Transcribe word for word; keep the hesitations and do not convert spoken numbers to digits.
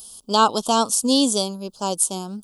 "Not without sneezing," replied Sam.